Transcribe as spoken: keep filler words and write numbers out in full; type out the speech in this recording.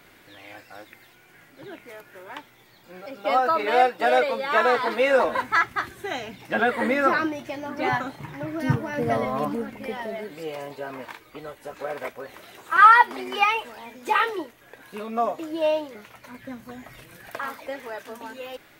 Yo lo quiero probar. No, es que no, comer, ya, ya, lo, ya. ya lo he comido. Sí. Ya lo he comido. Yami, que no juega, no juega juego que le dimos aquella. Bien, Yami. Y no se acuerda, pues. Ah, bien, Yami. ¿Sí o no? Bien. ¿A quién fue? ¿A usted fue, pues, bien.